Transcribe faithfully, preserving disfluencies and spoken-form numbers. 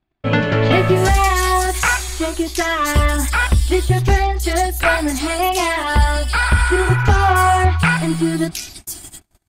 Take you out, check your style. This your friends just wanna hang out. To the bar and to the